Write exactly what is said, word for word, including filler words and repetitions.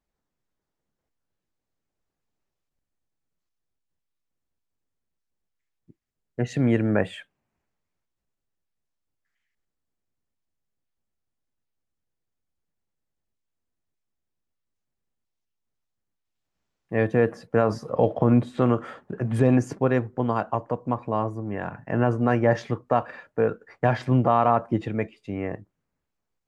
Yaşım yirmi beş. Evet, evet, biraz o kondisyonu, düzenli spor yapıp bunu atlatmak lazım ya. En azından yaşlılıkta böyle yaşlılığını daha rahat geçirmek için yani.